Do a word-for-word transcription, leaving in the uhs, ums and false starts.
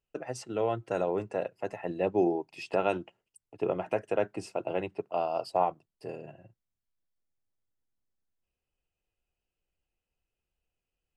باحس اللي هو أنت لو أنت فاتح اللاب وبتشتغل، بتبقى محتاج تركّز، فالأغاني بتبقى صعب ت